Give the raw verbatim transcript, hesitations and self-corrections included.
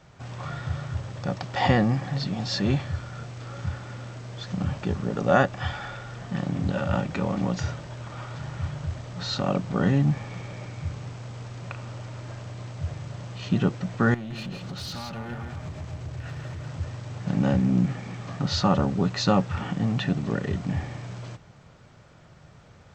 Got the pen, as you can see. Just gonna get rid of that and uh, go in with solder braid. Heat up the braid, the solder, and then the solder wicks up into the braid.